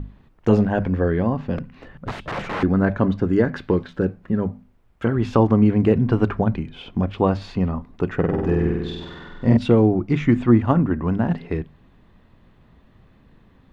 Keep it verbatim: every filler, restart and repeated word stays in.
doesn't happen very often, especially when that comes to the X books that, you know, very seldom even get into the twenties, much less, you know, the triple digits. And so issue three hundred, when that hit,